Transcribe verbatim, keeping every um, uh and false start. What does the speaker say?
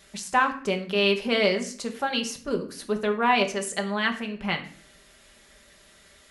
Stockton gave his to funny spooks with a riotous and laughing pen.